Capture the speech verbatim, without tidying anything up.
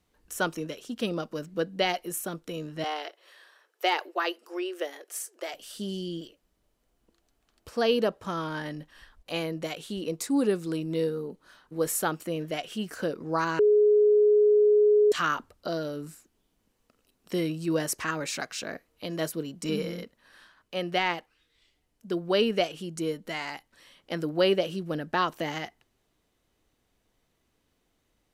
something that he came up with, but that is something that that white grievance that he played upon and that he intuitively knew was something that he could rise top of the U S power structure. And that's what he did. Mm-hmm. And that the way that he did that and the way that he went about that